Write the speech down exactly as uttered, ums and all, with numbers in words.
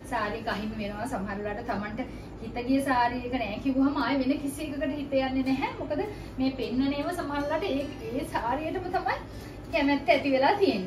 සාරිය කහින් වෙනවා සමහර වෙලාවට තමන්ට හිත ගිය සාරිය එක නෑ කිව්වම ආයෙ වෙන කිසි එකකට හිත යන්නේ නැහැ. මොකද මේ පෙන්නනේම සමහර වෙලාවට ඒ ඒ සාරියටම තමයි කැමැත්ත ඇති වෙලා තියෙන්නේ.